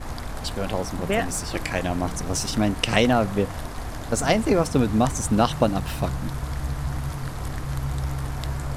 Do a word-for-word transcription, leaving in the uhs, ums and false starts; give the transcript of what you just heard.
Ich bin mir tausendprozentig sicher, keiner macht sowas. Ich meine, keiner will... Das Einzige, was du damit machst, ist Nachbarn abfucken.